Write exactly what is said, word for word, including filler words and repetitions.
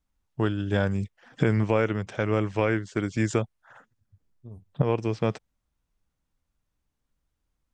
وال يعني الانفايرمنت حلوة، الفايبز لذيذة. مم. أنا برضه سمعت.